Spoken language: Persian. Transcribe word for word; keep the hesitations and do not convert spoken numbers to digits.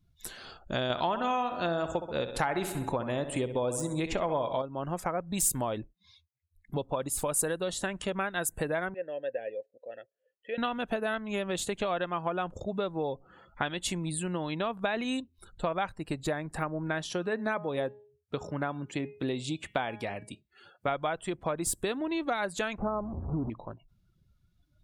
آنا خب تعریف میکنه توی بازی، میگه که آقا آلمان ها فقط بیست مایل با پاریس فاصله داشتن که من از پدرم یه نامه دریافت میکنم. توی نامه پدرم میگه نوشته که آره من حالم خوبه و همه چی میزونه و اینا، ولی تا وقتی که جنگ تموم نشده نباید به خونمون توی بلژیک برگردی و باید توی پاریس بمونی و از جنگ هم دوری کنی.